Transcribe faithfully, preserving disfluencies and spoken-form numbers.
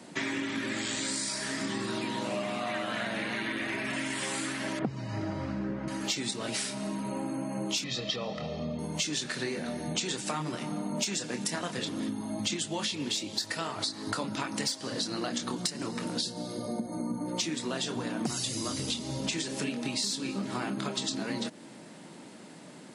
Choose life. Choose a job. Choose a career. Choose a family. Choose a big television. Choose washing machines, cars, compact displays and electrical tin openers. Choose leisure wear and matching luggage. Choose a three-piece suite on hire purchase and a range of